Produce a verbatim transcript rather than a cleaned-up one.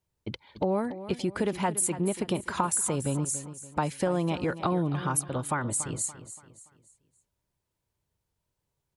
or if you could have had significant cost savings by filling at your own hospital pharmacies.